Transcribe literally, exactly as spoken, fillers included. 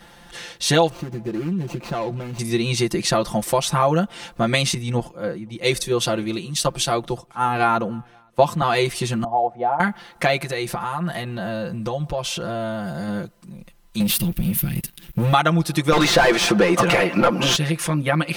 Zelf zit ik erin, dus ik zou ook mensen die erin zitten, ik zou het gewoon vasthouden. Maar mensen die nog, uh, die eventueel zouden willen instappen, zou ik toch aanraden om, wacht nou eventjes een half jaar, kijk het even aan en uh, dan pas uh, uh, instappen in feite. Maar dan moeten natuurlijk wel die cijfers verbeteren. Oké, okay, nou dan zeg ik van, ja, maar ik